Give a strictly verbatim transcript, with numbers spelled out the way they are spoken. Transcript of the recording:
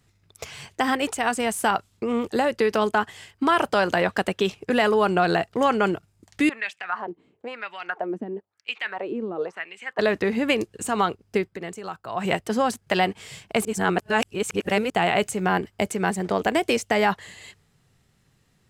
Tähän itse asiassa mm, löytyy tuolta Martoilta, joka teki Yle Luonnoille luonnon pyynnöstä vähän viime vuonna tämmöisen Itämeri-illallisen, niin sieltä löytyy hyvin samantyyppinen silakkaohje, että suosittelen etsimään mitä ja etsimään, etsimään sen tuolta netistä ja